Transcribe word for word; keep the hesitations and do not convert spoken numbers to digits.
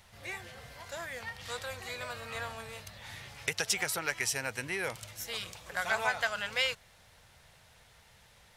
Bien, todo bien, todo tranquilo, me atendieron muy bien. ¿Estas chicas son las que se han atendido? Sí, pero acá falta con el médico.